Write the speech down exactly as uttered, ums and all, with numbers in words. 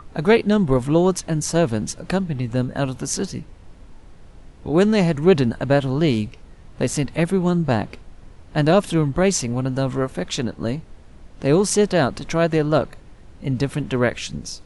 A great number of lords and servants accompanied them out of the city. But when they had ridden about a league, they sent every one back, and after embracing one another affectionately, they all set out to try their luck in different directions.